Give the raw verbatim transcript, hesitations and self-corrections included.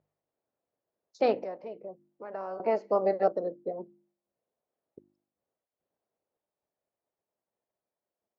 ठीक है, ठीक है, मैं डाल के इसको भी रख देती हूँ।